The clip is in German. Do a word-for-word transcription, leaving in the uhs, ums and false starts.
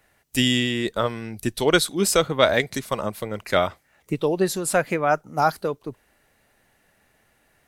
Die, ähm, die Todesursache war eigentlich von Anfang an klar. Die Todesursache war nach der Obduktion